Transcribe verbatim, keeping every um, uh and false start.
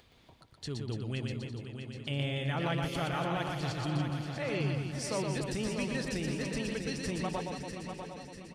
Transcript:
to, to the, the women. women. And I like to try to, I don't like to just do, hey, so this team beat this team, this team beat this team.